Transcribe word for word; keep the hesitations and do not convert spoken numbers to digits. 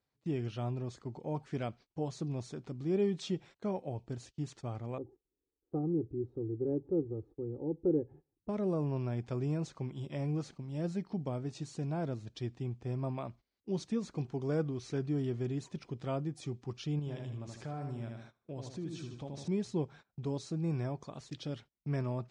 tijek žanrovskog okvira, posebno se etablirajući kao operski stvaralac. Sam je pisao libreta za svoje opere, paralelno na italijanskom i engleskom jeziku baveći se najrazličitijim temama. U stilskom pogledu sledio je verističku tradiciju Puccinija i Mascanija, ostajući u tom smislu dosadni neoklasičar. Menotti